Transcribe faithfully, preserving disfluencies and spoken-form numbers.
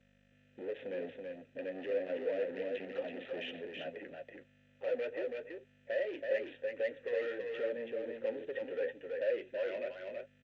listening, listening and enjoying a wide-ranging conversation with Matthew. Matthew. Hi, Matthew. Hi, Matthew. Hey, thanks, thanks, thanks for joining this conversation today. today. Hey, my honor, my honor.